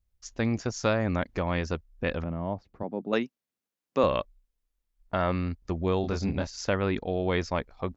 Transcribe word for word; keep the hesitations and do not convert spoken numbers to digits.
thing to say, and that guy is a bit of an arse, probably. But um, the world isn't necessarily always like hug